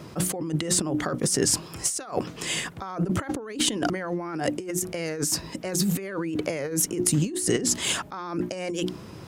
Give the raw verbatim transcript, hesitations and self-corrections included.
for medicinal purposes. So uh, the preparation of marijuana is as as varied as its uses, um, and it